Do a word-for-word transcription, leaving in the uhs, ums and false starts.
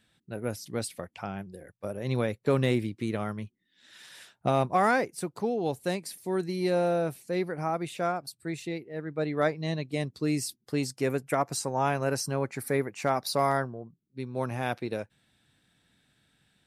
the rest, the rest of our time there. But anyway, go Navy, beat Army. Um, all right. So cool. Well, thanks for the, uh, favorite hobby shops. Appreciate everybody writing in. Again, please, please give us, drop us a line. Let us know what your favorite shops are, and we'll be more than happy to